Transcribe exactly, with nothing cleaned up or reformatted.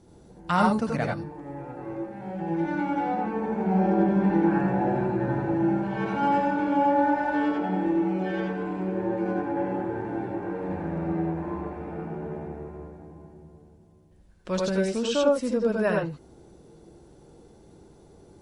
Autogram. Poštovani slušalci, dobar dan.